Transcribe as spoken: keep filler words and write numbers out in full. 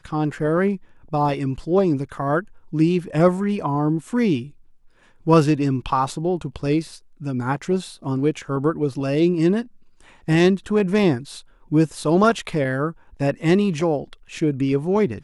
contrary, by employing the cart, leave every arm free? Was it impossible to place the mattress on which Herbert was laying in it, and to advance with so much care that any jolt should be avoided?